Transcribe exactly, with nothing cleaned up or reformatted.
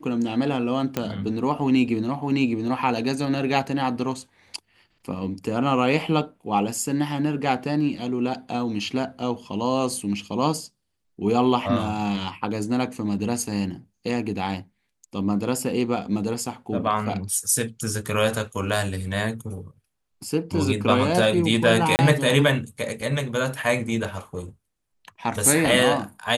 كنا بنعملها، اللي هو انت مم. بنروح ونيجي بنروح ونيجي بنروح على اجازة ونرجع تاني على الدراسة. فقمت انا رايح لك وعلى اساس ان احنا نرجع تاني، قالوا لا ومش لا وخلاص ومش خلاص، ويلا اه. احنا حجزنا لك في مدرسة هنا. ايه يا جدعان؟ طب مدرسة ايه بقى؟ مدرسة حكومة. طبعا سبت ذكرياتك كلها اللي هناك و... فسبت وجيت بقى منطقة ذكرياتي جديدة، وكل كأنك حاجة، اه. تقريبا ك... كأنك بدأت حياة جديدة حرفيا. بس حرفيا حياة اه.